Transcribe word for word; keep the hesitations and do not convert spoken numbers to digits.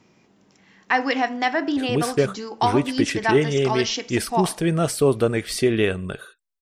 В мыслях жить впечатлениями искусственно созданных вселенных.